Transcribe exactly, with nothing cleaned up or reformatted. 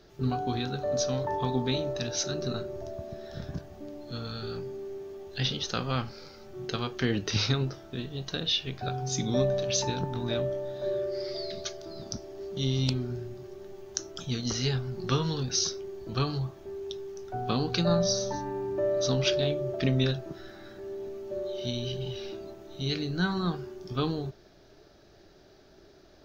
numa corrida aconteceu algo bem interessante, né? Uh, a gente tava, tava perdendo, a gente até chegar em segundo, terceiro, não lembro. E, e eu dizia, vamos Luiz, vamos, vamos que nós, nós vamos chegar em primeiro. E, e ele, não, não, vamos...